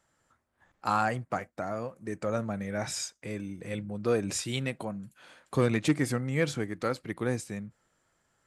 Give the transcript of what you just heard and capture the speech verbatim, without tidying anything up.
ha impactado de todas las maneras el, el mundo del cine con, con el hecho de que sea un universo, de que todas las películas estén